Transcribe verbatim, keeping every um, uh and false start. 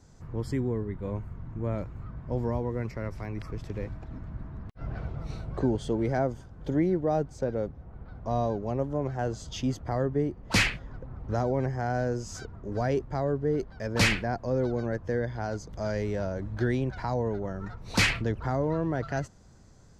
We'll see where we go, but overall we're gonna try to find these fish today. Cool, so we have three rods set up. Uh, one of them has cheese power bait, that one has white power bait, and then that other one right there has a uh, green power worm. The power worm I cast